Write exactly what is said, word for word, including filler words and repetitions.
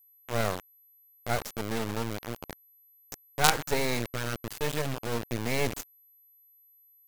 Well, that's the real moment. That day when a decision will be made